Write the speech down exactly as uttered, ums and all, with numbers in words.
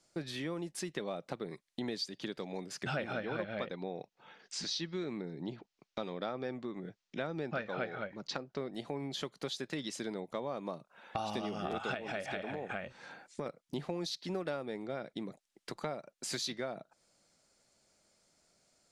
需要については多分イメージできると思うんですけど、はい今はいヨーはロいッはパでい。も寿司ブームに、あのラーメンブーム、ラーメンはいとかはいを、はい。まあ、ちゃんと日本食として定義するのかは、まあ、人にもよるああ、とはい思うんはいですはいけどはいも、はい。まあ、日本式のラーメンが今とか寿司が